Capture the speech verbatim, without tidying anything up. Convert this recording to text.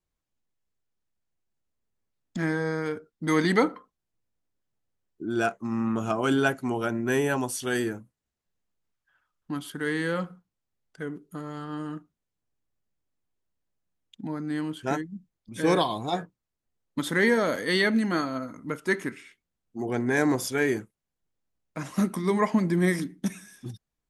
آه، دواليبا. لا، م- هقول لك مغنية مصرية. مصرية. تبقى مغنية ها، مصرية. آه، بسرعة ها. مصرية ايه يا ابني؟ ما بفتكر. مغنية مصرية. كلهم راحوا من دماغي.